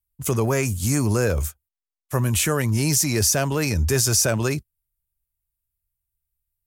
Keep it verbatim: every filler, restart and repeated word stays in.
for the way you live. From ensuring easy assembly and disassembly